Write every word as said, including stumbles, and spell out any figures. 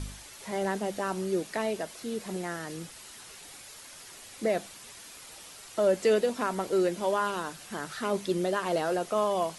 ใช้ร้านประจำอยู่ใกล้กับที่ทำงานแบบเออเจอด้วยความบังเอิญเพราะว่าหาข้าวกินไม่ได้แล้วแล้วก็